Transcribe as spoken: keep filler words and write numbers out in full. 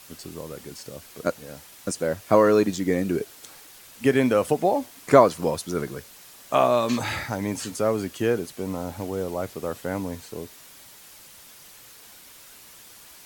which is all that good stuff. But uh, yeah, that's fair. How early did you get into it? Get into football? College football specifically. Um, I mean, since I was a kid, it's been a, a way of life with our family. So